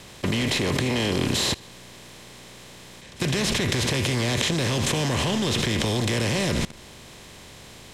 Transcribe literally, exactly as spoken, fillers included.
W T O P News. The district is taking action to help former homeless people get ahead.